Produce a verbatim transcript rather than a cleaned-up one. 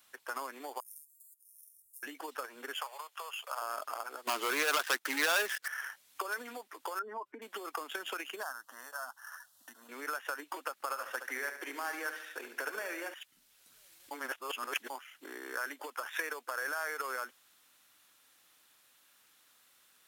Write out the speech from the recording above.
esta no venimos alícuotas de ingresos brutos a, a la mayoría de las actividades con el mismo con el mismo espíritu del consenso original, que era disminuir las alícuotas para las actividades primarias e intermedias. Nosotros no tenemos eh, alícuota cero para el agro,